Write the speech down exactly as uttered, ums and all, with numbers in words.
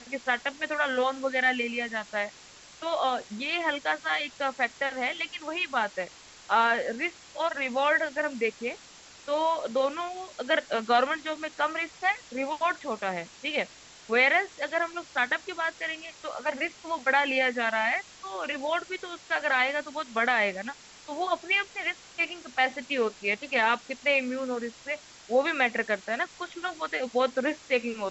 कि स्टार्टअप में थोड़ा लोन वगैरह ले लिया जाता है। तो अ, ये हल्का सा एक फैक्टर है, लेकिन वही बात है, रिस्क और रिवॉर्ड अगर हम देखें तो दोनों, अगर गवर्नमेंट जॉब में कम रिस्क है, रिवॉर्ड छोटा है, ठीक है। वेरस अगर हम लोग स्टार्टअप की बात करेंगे तो अगर रिस्क वो बड़ा लिया जा रहा है तो रिवॉर्ड भी तो उसका अगर आएगा तो बहुत बड़ा आएगा ना। तो वो अपनी अपनी रिस्क टेकिंग कैपेसिटी होती है, ठीक है, आप कितने इम्यून हो रिस्क से, वो भी मैटर करता है ना। कुछ लोग बहुत बहुत रिस्क टेकिंग